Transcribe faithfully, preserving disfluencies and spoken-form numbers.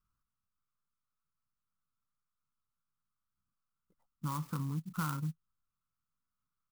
Nossa, muito caro.